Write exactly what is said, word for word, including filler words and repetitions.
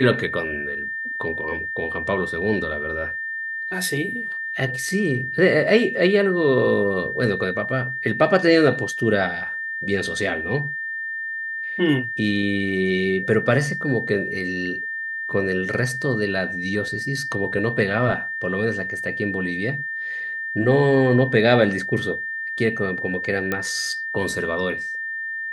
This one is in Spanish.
Creo que con, el, con, con, con Juan Pablo segundo, la verdad. Ah, sí. Aquí sí, eh, hay, hay algo, bueno, con el Papa. El Papa tenía una postura bien social, ¿no? Mm, Y, pero parece como que el, con el resto de la diócesis como que no pegaba, por lo menos la que está aquí en Bolivia, no, no pegaba el discurso. Aquí como, como que eran más conservadores.